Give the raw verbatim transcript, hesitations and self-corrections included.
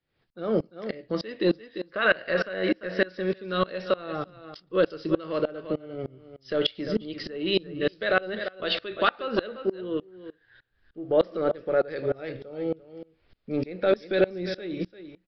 Não, não, é, com certeza, certeza. Cara, essa, essa semifinal, essa, essa segunda rodada com Celtics e Knicks aí, inesperada, né? Acho que foi quatro a zero pro, pro Boston na temporada regular, então ninguém tava esperando isso aí.